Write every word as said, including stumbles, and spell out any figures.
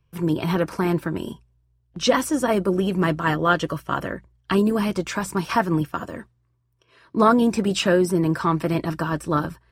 me and had a plan for me. Just as I had believed my biological father, I knew I had to trust my heavenly Father. Longing to be chosen and confident of God's love,